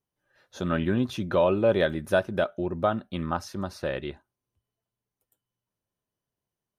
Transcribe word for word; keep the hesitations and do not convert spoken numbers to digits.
Sono gli unici gol realizzati da Urban in massima serie.